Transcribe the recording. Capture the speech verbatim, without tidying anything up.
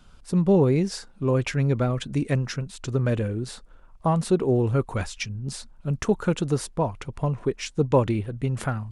Some boys, loitering about at the entrance to the meadows, answered all her questions, and took her to the spot upon which the body had been found.